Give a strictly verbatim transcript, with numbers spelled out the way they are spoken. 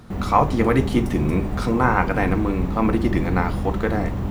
เขาที่ยังไม่ได้คิดถึงข้างหน้าก็ได้นะมึงเขาไม่ได้คิดถึงอนาคตก็ได้